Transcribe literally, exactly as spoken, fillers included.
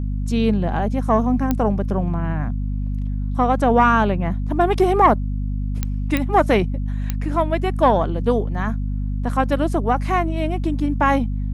จีนหรืออะไรที่เขาค่อนข้างตรงไปตรงมาเขาก็จะว่าเลยไงทำไมไม่กินให้หมดกินให้หมดสิคือเขาไม่ได้โกรธหรือดุนะแต่เขาจะรู้สึกว่าแค่นี้เองก็กินกินไป